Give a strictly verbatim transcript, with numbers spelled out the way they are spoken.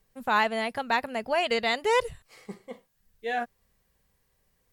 five, and then I come back, I'm like, wait, it ended? Yeah.